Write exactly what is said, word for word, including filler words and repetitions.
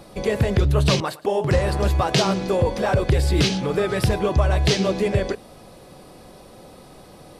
Enriquecen y otros son más pobres, no es pa' tanto, claro que sí, no debe serlo para quien no tiene...